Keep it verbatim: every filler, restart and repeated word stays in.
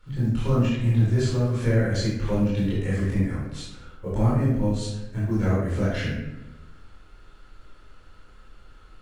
and plunged into this love affair as he plunged into everything else, upon impulse and without reflection.